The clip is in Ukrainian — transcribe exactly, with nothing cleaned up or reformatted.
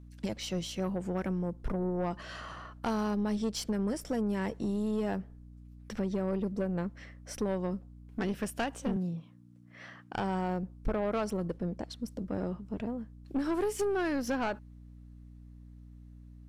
якщо ще говоримо про а, магічне мислення і твоє улюблене слово. Маніфестація? Ні. А, про розлади, пам'ятаєш, ми з тобою говорили? Ну, говори зі мною загад.